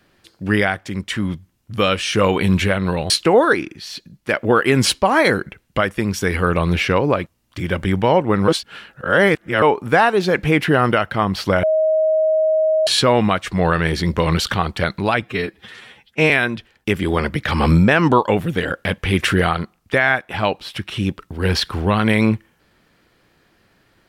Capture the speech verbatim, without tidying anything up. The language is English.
reacting to the show in general. Stories that were inspired by things they heard on the show, like D W Baldwin. All right. So that is at patreon.com slash so much more amazing bonus content like it. And if you want to become a member over there at Patreon, that helps to keep Risk running.